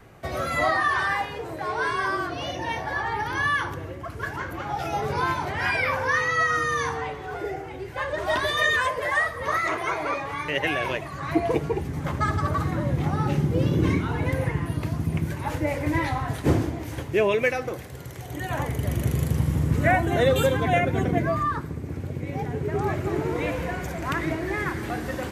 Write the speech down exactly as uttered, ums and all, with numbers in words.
là rồi. ये होल में डाल दो। उधर